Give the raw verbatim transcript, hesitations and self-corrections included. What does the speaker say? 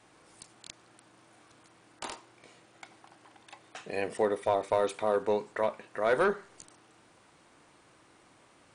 And for the Farfars Powerboat dri driver,